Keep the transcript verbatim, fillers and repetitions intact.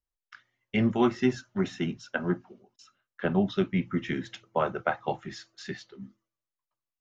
Invoices, receipts and reports can also be produced by the back office system.